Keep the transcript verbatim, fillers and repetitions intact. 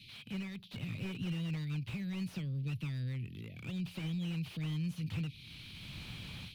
in our, you know, in our own parents or with our own family and friends, and kind of